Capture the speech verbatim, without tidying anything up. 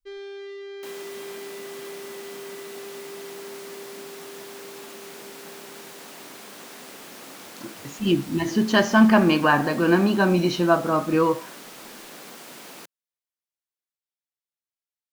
Sì, mi è successo anche a me, guarda, che un'amica mi diceva proprio